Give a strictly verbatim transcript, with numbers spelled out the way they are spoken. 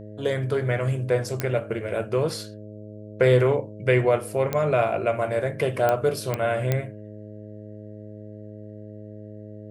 lento y menos intenso que las primeras dos, pero de igual forma la, la manera en que cada personaje